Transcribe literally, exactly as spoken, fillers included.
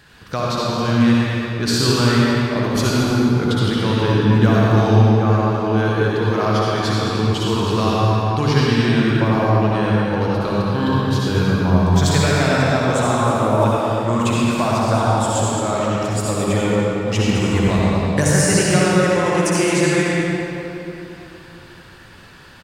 Tkák samozřejmě je silný a dopředu, jak jsi říkal, ty udělá gól, udělá gól, je, je to hráč, který se to mužstvo rozdá. To, že nikdy nevypadá úplně paletka, to prostě je normální. Přesně tak, já neříkám to základu, ale do určitých fází zápasu se dokáže představit, že může být hodně plán. Já jsem si říkal, že logicky, že by